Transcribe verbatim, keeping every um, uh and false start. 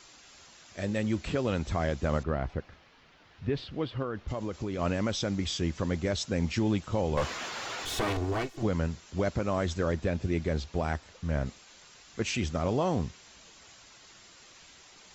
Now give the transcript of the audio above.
and then you kill an entire demographic. This was heard publicly on M S N B C from a guest named Julie Kohler, saying white women weaponize their identity against black men. But she's not alone.